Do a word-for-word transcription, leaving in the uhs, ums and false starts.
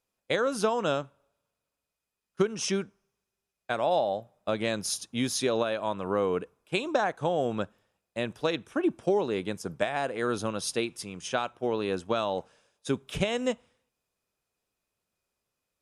Arizona couldn't shoot at all against U C L A on the road. Came back home and played pretty poorly against a bad Arizona State team. Shot poorly as well. So can